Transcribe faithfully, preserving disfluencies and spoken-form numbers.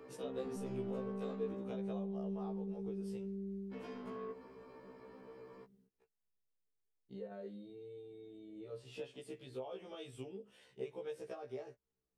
Se ela bebe sangue humano, que ela bebe do cara que ela amava, alguma coisa assim. E aí eu assisti acho que esse episódio, mais um, e aí começa aquela guerra